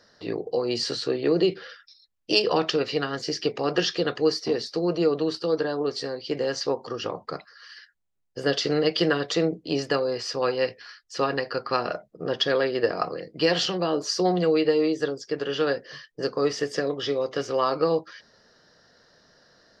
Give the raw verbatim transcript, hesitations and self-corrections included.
o Isusu i ljudi i očeo je finansijske podrške, napustio je studije, odustao od revolucionarnih ideja svog kružoka. Znači, na neki način izdao je svoje, svoja nekakva načela i ideale. Gershom sumnja u ideju izraelske države za koju se celog života zalagao